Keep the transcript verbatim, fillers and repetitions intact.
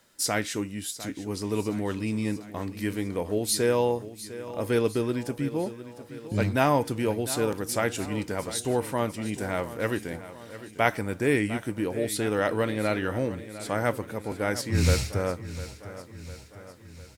Sideshow used to, was a little bit more lenient on giving the wholesale availability to people. Like now, to be a wholesaler at Sideshow, you need to have a storefront, you need to have everything. Back in the day, you could be a wholesaler at running it out of your home. So I have a couple of guys here that uh,